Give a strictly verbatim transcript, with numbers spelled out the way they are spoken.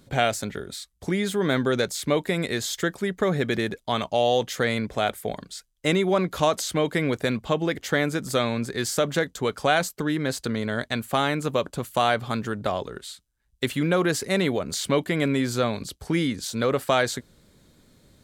Passengers, please remember that smoking is strictly prohibited on all train platforms. Anyone caught smoking within public transit zones is subject to a Class three misdemeanor and fines of up to five hundred dollars. If you notice anyone smoking in these zones, please notify security.